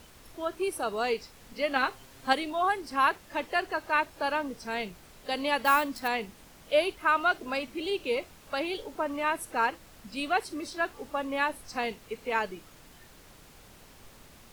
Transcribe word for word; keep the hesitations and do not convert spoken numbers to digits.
पोथी सब अछि, जेना हरिमोहन झाक खट्टर कक्काक तरंग छनि, कन्यादान छनि। एहिठामक मैथिली के पहिल उपन्यासकार जीवछ मिश्रक उपन्यास छनि, इत्यादि।